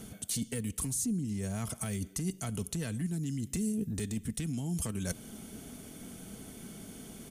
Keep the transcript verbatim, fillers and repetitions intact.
qui est de trente-six milliards, a été adopté à l'unanimité des députés membres de la